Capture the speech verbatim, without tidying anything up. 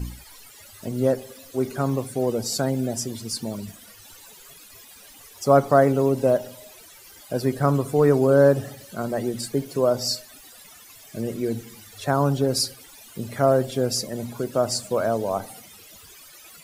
And yet we come before the same message this morning. So I pray, Lord, that as we come before your word, um, that you would speak to us and that you would challenge us, encourage us, and equip us for our life.